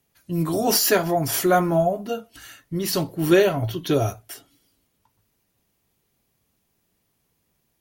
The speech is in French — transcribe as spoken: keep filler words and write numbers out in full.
Une grosse servante flamande mit son couvert en toute hâte.